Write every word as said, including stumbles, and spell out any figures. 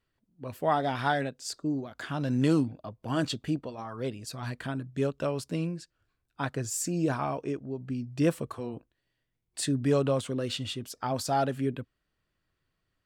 before I got hired at the school, I kind of knew a bunch of people already. So I had kind of built those things. I could see how it would be difficult to build those relationships outside of your department.